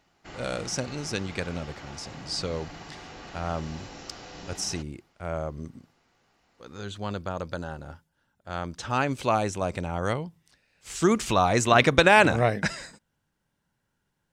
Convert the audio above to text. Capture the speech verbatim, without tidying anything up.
uh, sentence, and you get another kind of sentence. So, um, let's see. Um, there's one about a banana. Um, time flies like an arrow. Fruit flies like a banana. Right.